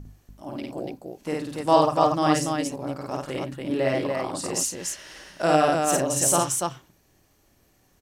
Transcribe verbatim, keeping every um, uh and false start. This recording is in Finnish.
on niinku, niinku tietyt valkkaat naiset, naiset niin kuin Katrin Millet, joka on siis öö, sellaisessa